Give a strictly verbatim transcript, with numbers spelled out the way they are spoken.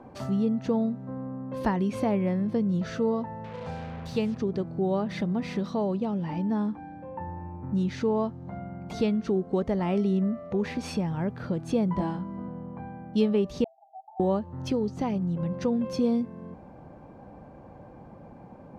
福音中，法利赛人问你说，天主的国什么时候要来呢？你说，天主国的来临不是显而可见的，因为天主国就在你们中间。